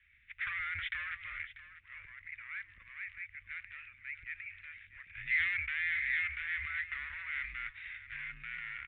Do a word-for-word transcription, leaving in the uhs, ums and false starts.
Trying to start a fight. Well, I mean, I'm, I think that that doesn't make any sense. You and Dave, you and Dave McDonald and, uh, and, uh,